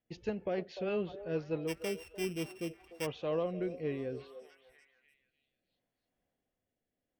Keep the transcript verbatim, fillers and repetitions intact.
Eastern Pike serves as the local school district for surrounding areas.